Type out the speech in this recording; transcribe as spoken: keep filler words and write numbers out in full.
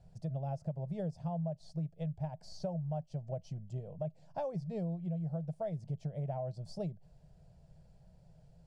in the last couple of years, how much sleep impacts so much of what you do. Like, I always knew, you know, you heard the phrase, get your eight hours of sleep.